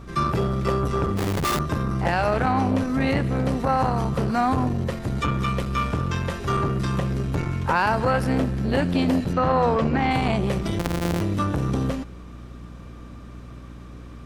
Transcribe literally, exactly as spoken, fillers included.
Out on the river, walk alone. I wasn't looking for a man.